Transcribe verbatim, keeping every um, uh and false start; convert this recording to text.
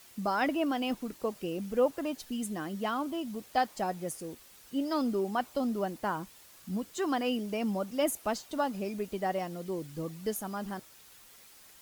ಬಾಡ್ಗೆ ಮನೆ ಹುಡ್ಕೋಕೆ ಬ್ರೋಕರೇಜ್ ಫೀಸ್‌ನ ಯಾವ್ದೇ ಗುಟ್ಟಾದ್ ಚಾರ್ಜಸ್ಸು, ಇನ್ನೊಂದು ಮತ್ತೊಂದು ಅಂತ ಮುಚ್ಚುಮರೆ ಇಲ್ದೇ ಮೊದ್ಲೇ ಸ್ಪಷ್ಟವಾಗ್ ಹೇಳ್ಬಿಟಿದಾರೆ ಅನ್ನೋದು ದೊಡ್ಡ್ ಸಮಾಧಾನ.